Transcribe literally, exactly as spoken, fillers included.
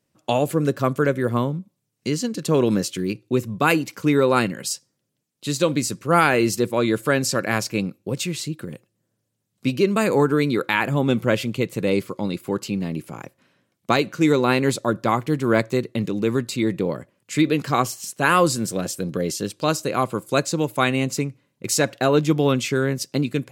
all from the comfort of your home, isn't a total mystery with Byte clear aligners. Just don't be surprised if all your friends start asking, what's your secret? Begin by ordering your at-home impression kit today for only fourteen ninety-five dollars. Byte clear aligners are doctor-directed and delivered to your door. Treatment costs thousands less than braces, plus they offer flexible financing, accept eligible insurance, and you can